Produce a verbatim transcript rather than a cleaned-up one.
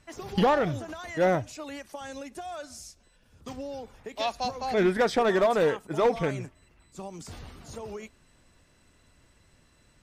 Got him! Yeah. Eventually it finally does. The wall, it gets oh, broken. Hey, this guy's trying to get on it. It's open. Tom's so weak.